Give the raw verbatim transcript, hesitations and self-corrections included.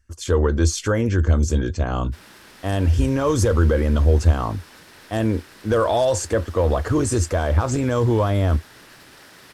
show where this stranger comes into town and he knows everybody in the whole town. And they're all skeptical of like, who is this guy? How does he know who I am?